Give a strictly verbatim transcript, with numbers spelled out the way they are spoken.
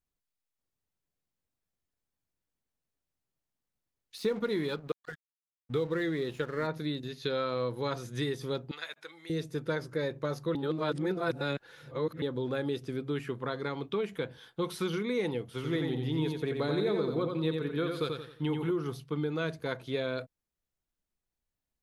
Всем привет, добрый, добрый вечер. Рад видеть э, вас здесь, вот на этом месте, так сказать, поскольку он админ, э, не был на месте ведущего программы «Точка». Но, к сожалению, к сожалению, Денис приболел, и вот мне придется неуклюже вспоминать, как я